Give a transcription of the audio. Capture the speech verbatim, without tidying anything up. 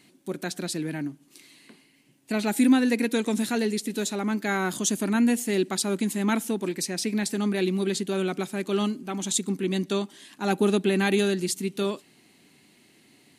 puertas tras el verano. Tras la firma del decreto del concejal del distrito de Salamanca, José Fernández, el pasado quince de marzo, por el que se asigna este nombre al inmueble situado en la Plaza de Colón, damos así cumplimiento al acuerdo plenario del distrito